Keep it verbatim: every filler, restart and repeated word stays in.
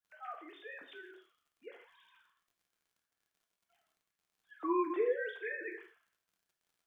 Obvious answers. Yes. Who dares panic?